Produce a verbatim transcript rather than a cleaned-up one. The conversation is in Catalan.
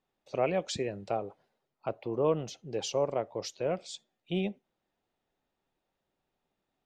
Austràlia Occidental, a turons de sorra costers i